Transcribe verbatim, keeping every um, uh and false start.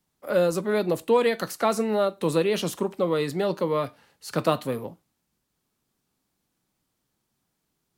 э, заповедано в Торе, как сказано, то зарежь из крупного и из мелкого скота твоего.